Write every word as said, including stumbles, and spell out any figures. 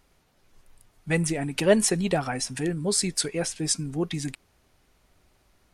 Wenn sie eine Grenze niederreißen will, muss sie zuerst wissen, wo diese